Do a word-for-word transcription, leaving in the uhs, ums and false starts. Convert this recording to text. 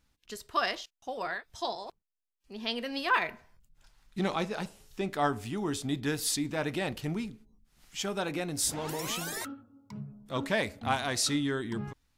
Just push, pour, pull, and you hang it in the yard. You know, I, th I think our viewers need to see that again. Can we show that again in slow motion? Okay, I, I see you're, you're